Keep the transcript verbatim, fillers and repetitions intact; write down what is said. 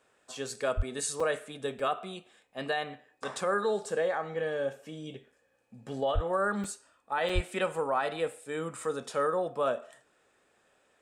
It's just guppy. This is what I feed the guppy. And then the turtle, today I'm gonna feed bloodworms. I feed a variety of food for the turtle, but